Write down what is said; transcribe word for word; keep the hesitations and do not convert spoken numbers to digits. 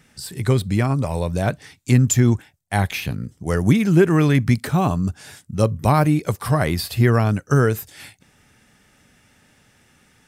It goes beyond all of that into action, where we literally become the body of Christ here on earth.